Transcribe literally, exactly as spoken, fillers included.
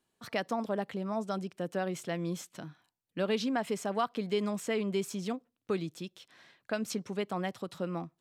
qu'attendre la clémence d'un dictateur islamiste. Le régime a fait savoir qu'il dénonçait une décision politique, comme s'il pouvait en être autrement.